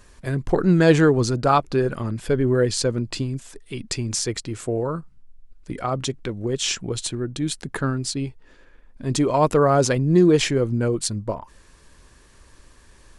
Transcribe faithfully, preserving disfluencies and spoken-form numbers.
An important measure was adopted on February seventeenth, eighteen sixty-four, the object of which was to reduce the currency and to authorize a new issue of notes and bonds.